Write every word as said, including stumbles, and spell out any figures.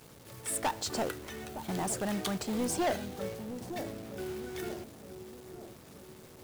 Scotch tape, and that's what I'm going to use here.